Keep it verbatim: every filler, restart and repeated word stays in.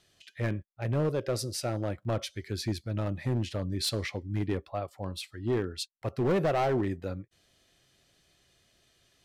And I know that doesn't sound like much because he's been unhinged on these social media platforms for years, but the way that I read them,